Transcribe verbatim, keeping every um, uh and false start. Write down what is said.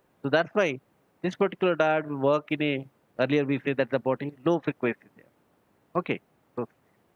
So that's why this particular diode will work in a, earlier we said that about a low frequency there. Okay, so